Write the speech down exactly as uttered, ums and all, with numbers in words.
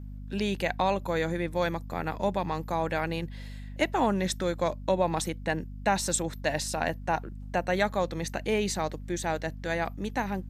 liike alkoi jo hyvin voimakkaana Obaman kaudella, niin epäonnistuiko Obama sitten tässä suhteessa, että tätä jakautumista ei saatu pysäytettyä ja mitä hän